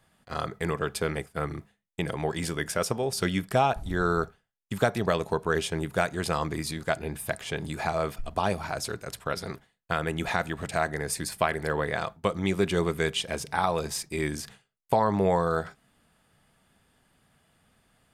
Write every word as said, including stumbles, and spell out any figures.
um, in order to make them, you know, more easily accessible. So you've got your, you've got the Umbrella Corporation, you've got your zombies, you've got an infection, you have a biohazard that's present, um, and you have your protagonist who's fighting their way out. But Milla Jovovich as Alice is far more